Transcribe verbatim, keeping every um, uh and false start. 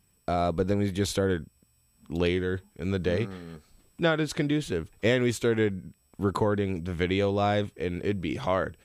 uh, but then we just started later in the day. Mm. Not as conducive. And we started recording the video live, and it'd be hard.